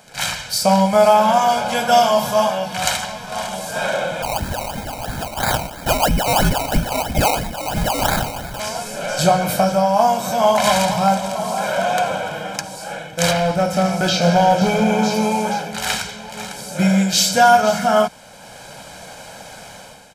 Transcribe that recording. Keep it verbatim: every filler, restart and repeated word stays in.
سامرا گدا خواهم جان فدا خواهد ارادتم به شما بود بیشتر هم